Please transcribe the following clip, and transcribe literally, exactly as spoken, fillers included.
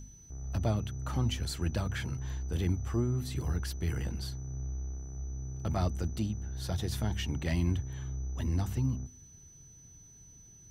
About conscious reduction that improves your experience. About the deep satisfaction gained when nothing